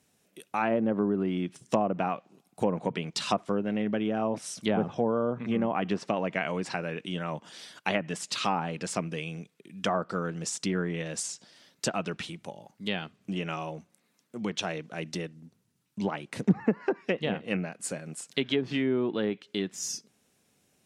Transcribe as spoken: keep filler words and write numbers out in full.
I had never really thought about quote unquote being tougher than anybody else yeah. with horror. Mm-hmm. You know, I just felt like I always had a, you know, I had this tie to something darker and mysterious to other people. Yeah. You know, which I, I did like yeah. in, in that sense. It gives you like, it's,